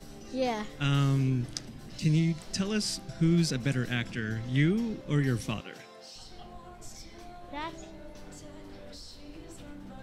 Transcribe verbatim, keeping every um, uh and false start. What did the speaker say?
Yeah. Um, can you tell us who's a better actor, you or your father? That's